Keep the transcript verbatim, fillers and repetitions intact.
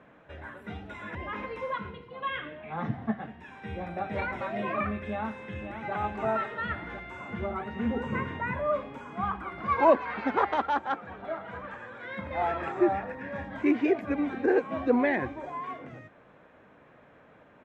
Pasang itu bang, mic-nya bang. Yang yang kenangin ke mic-nya, gambar dua ratus ribu. Baru. Oh. He hit the the, the man.